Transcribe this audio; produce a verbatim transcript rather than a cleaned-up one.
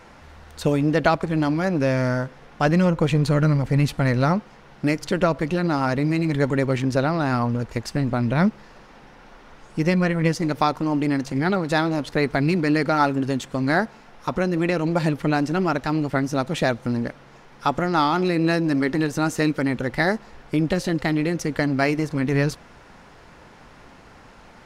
So இந்த டாப்பிக்கில் நம்ம இந்த பதினோரு கொஷின்ஸோடு நம்ம ஃபினிஷ் பண்ணிடலாம். நெக்ஸ்ட் டாப்பிக்கில் நான் ரிமைனிங் இருக்கக்கூடிய கொஷின்ஸ் எல்லாம் நான் உங்களுக்கு எக்ஸ்பிளைன் பண்ணுறேன். இதே மாதிரி வீடியோஸ் நீங்கள் பார்க்கணும் அப்படின்னு நினச்சிங்கன்னா நம்ம சேனல் சப்ஸ்கிரைப் பண்ணி பெல் ஐக்கான் ஆல் கொடுத்து வச்சுக்கோங்க. அப்புறம் இந்த வீடியோ ரொம்ப ஹெல்ப்ஃபுல்லாக இருந்துச்சுன்னா மறக்காமல் உங்கள் ஃப்ரெண்ட்ஸ் எல்லாருக்கும் ஷேர் பண்ணுங்கள். அப்புறம் நான் ஆன்லைனில் இந்த மெட்டீரியல்ஸ்லாம் சேல் பண்ணிகிட்ருக்கேன். Interested candidates you can buy this materials.